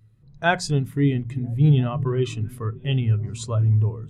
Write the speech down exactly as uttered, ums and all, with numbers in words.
Accident-free and convenient operation for any of your sliding doors.